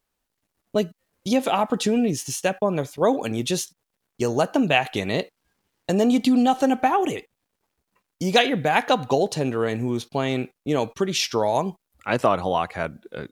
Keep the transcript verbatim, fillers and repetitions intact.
like you have opportunities to step on their throat and you just, you let them back in it and then you do nothing about it. You got your backup goaltender in who was playing, you know, pretty strong. I thought Halak had a,